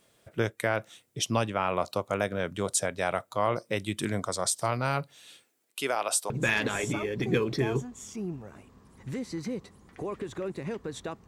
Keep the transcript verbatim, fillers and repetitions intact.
szereplőkkel és nagyvállalatok, a legnagyobb gyógyszergyárakkal együtt ülünk az asztalnál, kiválasztom. Bad idea to go to. This is it. Quark is going to help us stop